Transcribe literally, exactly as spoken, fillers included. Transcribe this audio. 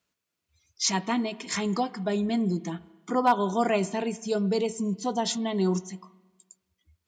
Satanek Jainkoak baimenduta, proba gogorra ezarri zion bere zintzotasuna neurtzeko.